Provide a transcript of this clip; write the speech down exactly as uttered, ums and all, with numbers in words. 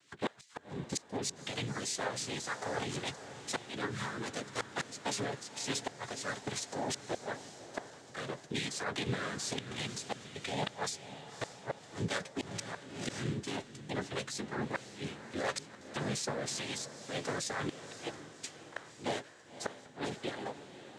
resources, resources.